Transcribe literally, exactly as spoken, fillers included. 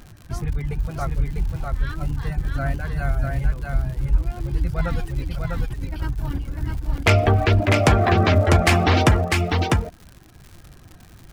दुसरी बिल्डिंग पण दाखव बिल्डिंग पण दाखव पण ते जायला जायला हे नव्हतं म्हणजे ती बनत होती ती बनत होती